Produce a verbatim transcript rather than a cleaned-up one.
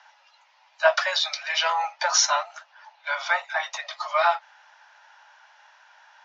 D'après une légende persane, le vin a été découvert